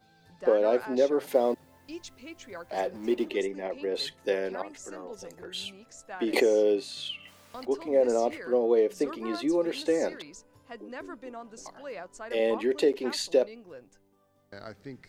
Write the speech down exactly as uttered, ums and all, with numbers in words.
but I've never found Each patriarch at mitigating that risk than entrepreneurial thinkers. Because looking at an entrepreneurial way of thinking is you understand. Had never been on display outside of and you're taking steps. I think